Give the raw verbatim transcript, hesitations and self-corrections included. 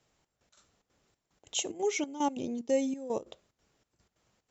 почему жена мне не дает